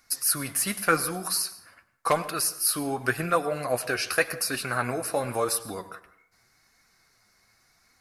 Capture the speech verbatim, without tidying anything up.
Suizidversuchs kommt es zu Behinderungen auf der Strecke zwischen Hannover und Wolfsburg.